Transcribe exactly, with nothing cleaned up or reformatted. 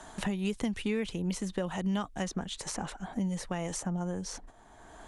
Of her youth and purity, Missus Bell had not as much to suffer in this way as some others.